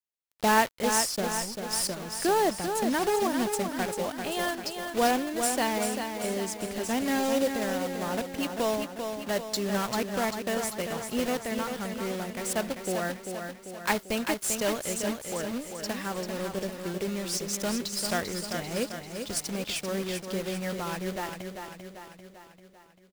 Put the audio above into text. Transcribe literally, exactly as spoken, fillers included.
That is so, so good. That's another one that's incredible. And what I'm going to say is, because I know that there are a lot of people that do not like breakfast, they don't eat it, they're not hungry, like I said before, I think it still is important to have a little bit of food in your system to start your day, just to make sure you're giving your body that